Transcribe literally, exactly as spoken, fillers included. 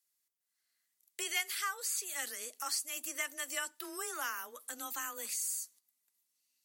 Bydd e'n haws i yrru os wneud i ddefnyddio dwy law yn ofalus.